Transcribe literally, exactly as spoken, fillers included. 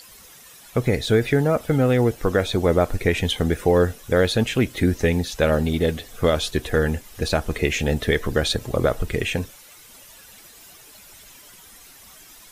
Okay, so if you're not familiar with progressive web applications from before, there are essentially two things that are needed for us to turn this application into a progressive web application.